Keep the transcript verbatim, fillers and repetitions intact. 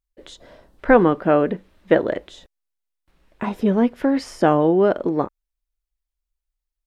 promo code VILLAGE. I feel like for so long